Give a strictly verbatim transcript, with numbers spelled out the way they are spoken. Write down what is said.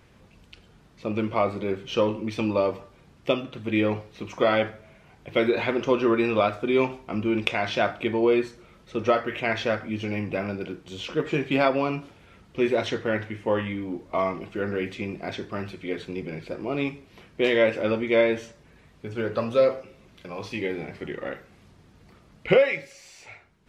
something positive, show me some love, thumbs up the video, subscribe. If I haven't told you already in the last video, I'm doing Cash App giveaways. So drop your Cash App username down in the description if you have one. Please ask your parents before you, um, if you're under eighteen, ask your parents if you guys can even accept money. But yeah, guys, I love you guys. Give this video a thumbs up, and I'll see you guys in the next video. All right, peace.